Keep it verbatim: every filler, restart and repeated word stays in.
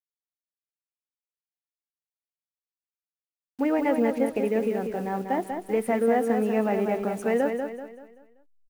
Muy buenas noches, queridos idontonautas. Les saluda su amiga Valeria Consuelo.